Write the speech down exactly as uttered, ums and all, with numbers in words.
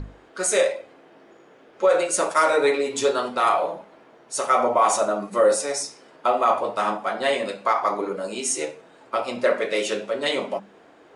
Kasi, pwedeng sa kare-religion ng tao, sa kababasa ng verses, ang mapuntahan pa niya yung nagpapagulo ng isip, ang interpretation pa niya yung